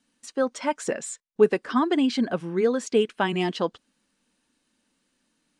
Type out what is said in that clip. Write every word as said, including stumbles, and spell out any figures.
Texas, with a combination of real estate financial